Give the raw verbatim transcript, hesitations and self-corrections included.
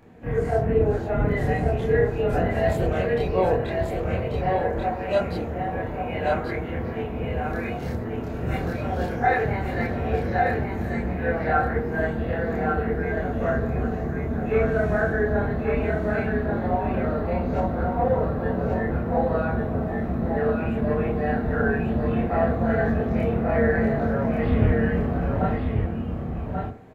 Empty mode. Empty mode. Empty. Empty.